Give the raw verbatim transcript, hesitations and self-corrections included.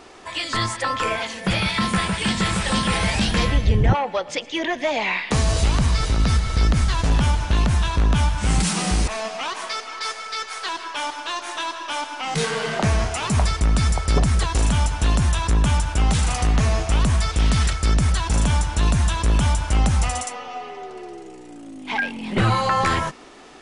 You just don't care. Dance like you just don't care. Baby, you know we'll take you to there.